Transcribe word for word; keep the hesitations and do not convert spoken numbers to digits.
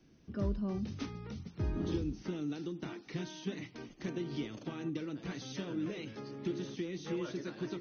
沟通。政策懒懂打瞌睡，看得眼花缭乱太受累，读着学习实在枯燥